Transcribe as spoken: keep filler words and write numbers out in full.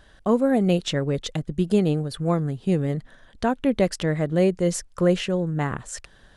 Over a nature which, at the beginning, was warmly human, Doctor Dexter had laid this glacial mask.